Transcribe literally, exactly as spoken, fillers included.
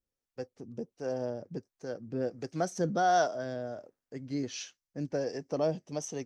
بت بت بت ب- بتمثل بقى آه، الجيش. انت انت رايح تمثل